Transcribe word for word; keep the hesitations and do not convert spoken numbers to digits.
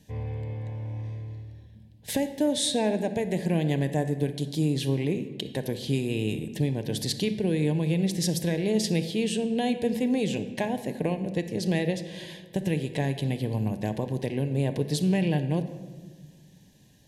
Φέτος, σαράντα πέντε χρόνια μετά την τουρκική εισβολή και κατοχή τμήματος της Κύπρου, οι ομογενείς της Αυστραλίας συνεχίζουν να υπενθυμίζουν κάθε χρόνο τέτοιες μέρες τα τραγικά εκείνα γεγονότα που αποτελούν μία από τις μελανό...